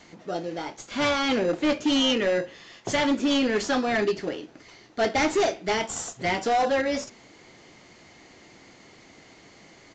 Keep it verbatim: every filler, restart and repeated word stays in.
whether that's ten or fifteen or seventeen or somewhere in between. But that's it. That's, that's all there is.